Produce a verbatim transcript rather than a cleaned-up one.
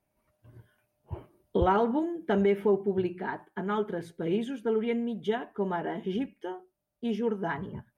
L'àlbum també fou publicat en altres països de l'Orient Mitjà com ara Egipte i Jordània.